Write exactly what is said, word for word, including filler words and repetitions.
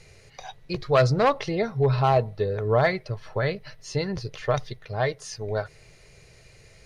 It was not clear who had the right-of-way since the traffic lights were